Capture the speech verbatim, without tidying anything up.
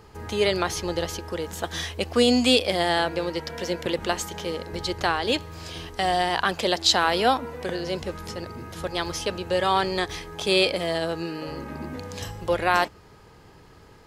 il massimo della sicurezza e quindi eh, abbiamo detto per esempio le plastiche vegetali, eh, anche l'acciaio, per esempio forniamo sia biberon che ehm, borracce